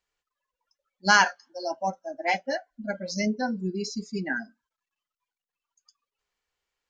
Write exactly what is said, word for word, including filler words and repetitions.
L'arc de la porta dreta representa el judici final.